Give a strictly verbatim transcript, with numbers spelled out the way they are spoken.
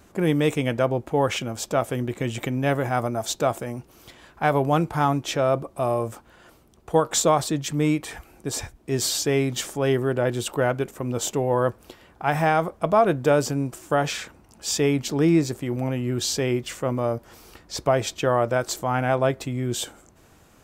I'm going to be making a double portion of stuffing because you can never have enough stuffing. I have a one pound chub of pork sausage meat. This is sage flavored. I just grabbed it from the store. I have about a dozen fresh sage leaves. If you want to use sage from a spice jar, that's fine. I like to use